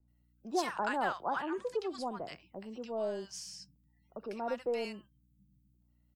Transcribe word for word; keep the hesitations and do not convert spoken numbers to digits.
Yeah, yeah I know. I, know. I, I don't think, think it was one day. day. I think, I think it was... Okay, it might have been... been